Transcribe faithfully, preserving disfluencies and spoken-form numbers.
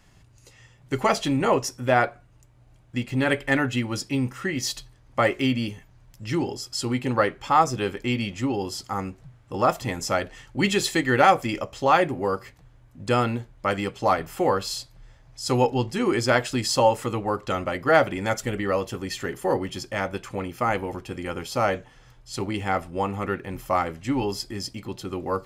The question notes that the kinetic energy was increased by eighty joules. So we can write positive eighty joules on the left-hand side. We just figured out the applied work done by the applied force. So what we'll do is actually solve for the work done by gravity, and that's going to be relatively straightforward. We just add the twenty-five over to the other side. So we have one hundred five joules is equal to the work